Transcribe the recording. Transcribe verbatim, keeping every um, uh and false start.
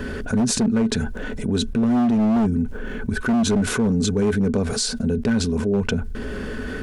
An instant later, it was blinding noon, with crimson fronds waving above us and a dazzle of water.